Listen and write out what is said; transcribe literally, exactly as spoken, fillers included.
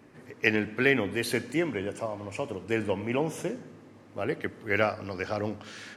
En el pleno de septiembre, ya estábamos nosotros, del dos mil once, ¿vale? Que era, nos dejaron